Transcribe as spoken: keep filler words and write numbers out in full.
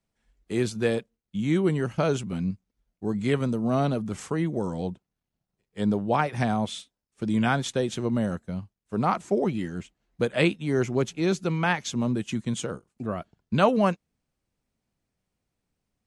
is that you and your husband were given the run of the free world in the White House for the United States of America for not four years, but eight years, which is the maximum that you can serve. Right. No one